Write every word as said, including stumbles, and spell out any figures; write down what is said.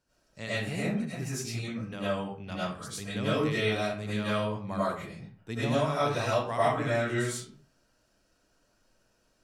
And him and his team know numbers. They know data. They know marketing. They know how to help property managers